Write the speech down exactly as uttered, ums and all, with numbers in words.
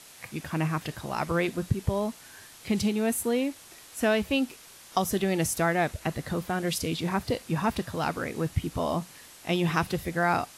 you kind of have to collaborate with people continuously. So I think also doing a startup at the co-founder stage, you have to you have to collaborate with people, and you have to figure out